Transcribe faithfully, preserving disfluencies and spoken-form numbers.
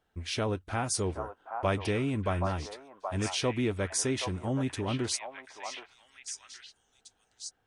shall it pass over, by day and by night, and it shall be a vexation only to understand.